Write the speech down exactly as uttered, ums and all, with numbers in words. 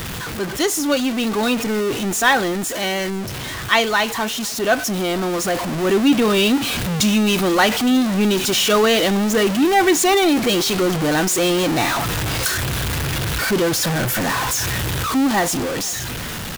But this is what you've been going through in silence, and I liked how she stood up to him and was like, what are we doing? Do you even like me? You need to show it. And he was like, you never said anything. She goes, well, I'm saying it now. Kudos to her for that. Who has yours?